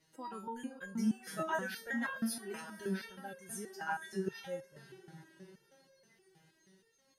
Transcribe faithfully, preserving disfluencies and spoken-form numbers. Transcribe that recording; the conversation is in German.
Forderungen an die für alle Spender anzulegende standardisierte Akte gestellt werden.